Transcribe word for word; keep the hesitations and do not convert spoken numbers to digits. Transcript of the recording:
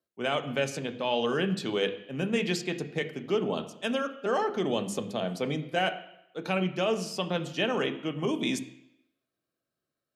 without investing a dollar into it, and then they just get to pick the good ones. And there there are good ones sometimes. I mean, that economy does sometimes generate good movies.